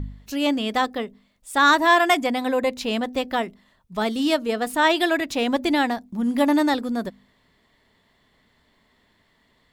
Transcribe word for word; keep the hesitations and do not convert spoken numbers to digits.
രാഷ്ട്രീയ നേതാക്കൾ സാധാരണ ജനങ്ങളുടെ ക്ഷേമത്തേക്കാൾ വലിയ വ്യവസായികളുടെ ക്ഷേമത്തിനാണ് മുൻഗണന നൽകുന്നത്.